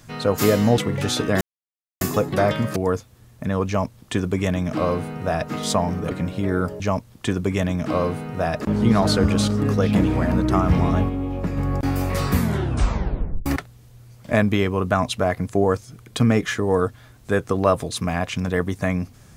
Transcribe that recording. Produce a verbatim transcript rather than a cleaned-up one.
So if we had mulch, we could just sit there and click back and forth, and it will jump to the beginning of that song that we can hear, jump to the beginning of that. You can also just click anywhere in the timeline and be able to bounce back and forth to make sure that the levels match and that everything